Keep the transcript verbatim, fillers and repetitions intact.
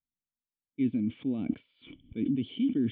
is in flux. The, the heater